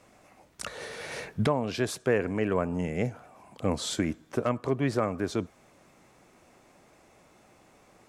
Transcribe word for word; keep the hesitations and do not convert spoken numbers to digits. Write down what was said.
dont j'espère m'éloigner ensuite en produisant des objets